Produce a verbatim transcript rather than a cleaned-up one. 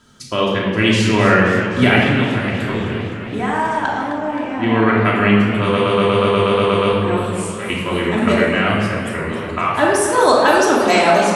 Spoken, pretty sure. Yeah, I didn't know if I had COVID. Yeah, oh yeah. You were recovering from COVID. Pretty fully recovered now, except for a little cough. I was still, I was okay. I was